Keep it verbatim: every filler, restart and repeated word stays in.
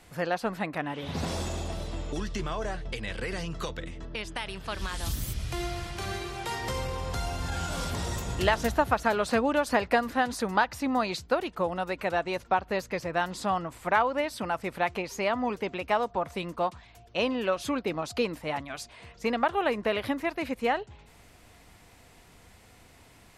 De las once en Canarias. Última hora en Herrera en COPE. Estar informado. Las estafas a los seguros alcanzan su máximo histórico. Uno de cada diez partes que se dan son fraudes, una cifra que se ha multiplicado por cinco en los últimos quince años. Sin embargo, la inteligencia artificial